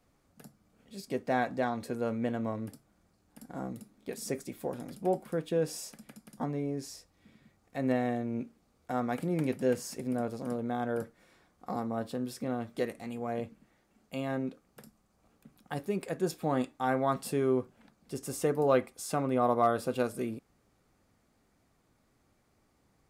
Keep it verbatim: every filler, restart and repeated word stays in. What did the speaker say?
just get that down to the minimum. Um, get sixty-four times bulk purchase on these. And then um, I can even get this, even though it doesn't really matter uh, much. I'm just going to get it anyway. And I think at this point, I want to just disable like some of the auto bars, such as the